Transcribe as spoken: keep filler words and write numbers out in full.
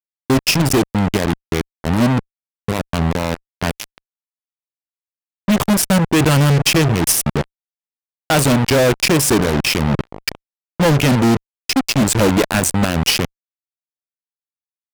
به چیز دیگری فکر کنیم و آن را تجربه. میخواستم بدانم چه حسی دارد. از آنجا چه صدایی شنیده. ممکن بود چه چیزهایی از من شنیده.